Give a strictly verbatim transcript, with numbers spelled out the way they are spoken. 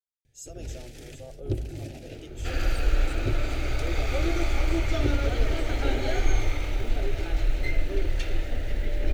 Some examples are overcome their itch.